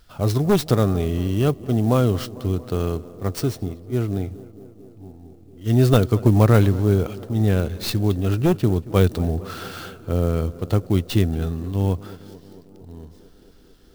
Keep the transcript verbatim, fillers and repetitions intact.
А с другой стороны, я понимаю, что это процесс неизбежный. Я не знаю, какой морали вы от меня сегодня ждете, вот поэтому, э, по такой теме, но